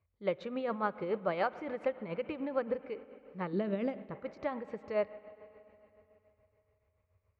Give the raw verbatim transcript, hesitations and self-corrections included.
லட்சுமி அம்மாக்கு biopsy result நெகட்டிவ்னு வந்திருக்கு. நல்ல வேளை தப்பிச்சிட்டாங்க சிஸ்டர்.